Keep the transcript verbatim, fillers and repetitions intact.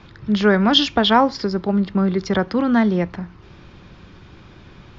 джой можешь пожалуйста запомнить мою литературу на лето